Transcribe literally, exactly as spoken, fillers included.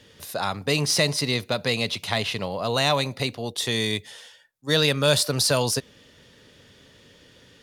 um, being sensitive but being educational, allowing people to really immerse themselves